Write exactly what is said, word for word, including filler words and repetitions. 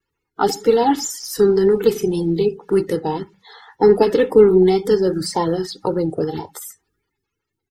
Els pilars són de nucli cilíndric vuitavat amb quatre columnetes adossades o ben quadrats.